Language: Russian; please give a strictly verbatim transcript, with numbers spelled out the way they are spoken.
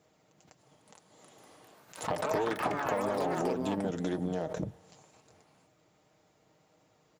открой канал владимир грибняк